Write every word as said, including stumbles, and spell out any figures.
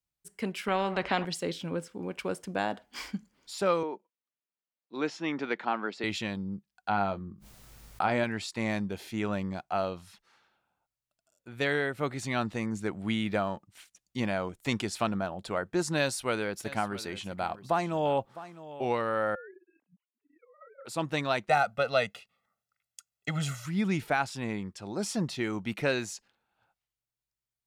control the conversation, with which was too bad. So listening to the conversation, um, I understand the feeling of they're focusing on things that we don't, you know, think is fundamental to our business, whether it's the yes, conversation, it's the about, conversation vinyl about vinyl or something like that. But like, it was really fascinating to listen to because